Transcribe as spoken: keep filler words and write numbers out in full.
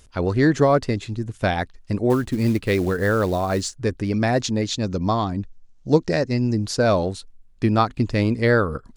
I will here draw attention to the fact, in order to indicate where error lies, that the imagination of the mind, looked at in themselves, do not contain error.